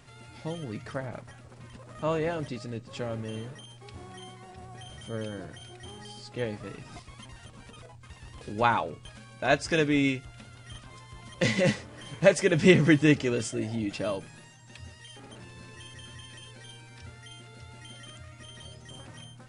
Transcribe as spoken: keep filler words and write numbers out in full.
Holy crap. Oh yeah, I'm teaching it to Charmaine. For Scary Face. Wow. That's gonna be... That's gonna be a ridiculously huge help.